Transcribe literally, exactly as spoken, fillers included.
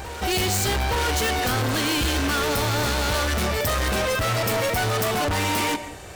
і шепоче калина.